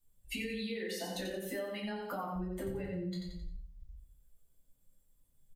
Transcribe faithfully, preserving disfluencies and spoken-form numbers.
few years after the filming of Gone with the Wind.